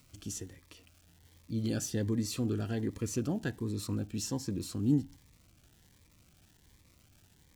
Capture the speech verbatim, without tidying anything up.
Melchisédek. Il y a ainsi abolition de la règle précédente à cause de son impuissance et de son iniquité.